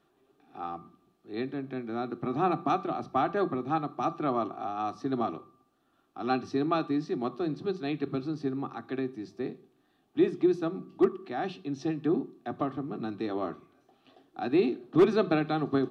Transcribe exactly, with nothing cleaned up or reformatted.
ఏంటంటే దాంట్లో ప్రధాన పాత్ర ఆ స్పాటే ఒక ప్రధాన పాత్ర వాళ్ళ ఆ సినిమాలో. అలాంటి సినిమా తీసి మొత్తం ఇన్స్పెక్ట్ నైంటీ పర్సెంట్ సినిమా అక్కడే తీస్తే please give some good cash incentive apart from Nandi award. అది టూరిజం పెరగడానికి ఉపయోగ